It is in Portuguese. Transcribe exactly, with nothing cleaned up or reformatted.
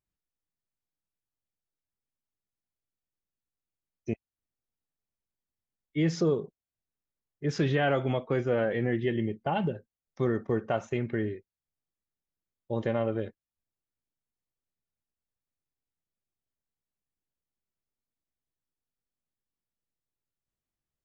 sim. Isso, isso gera alguma coisa, energia limitada? Por por estar sempre. Ou não tem nada a ver?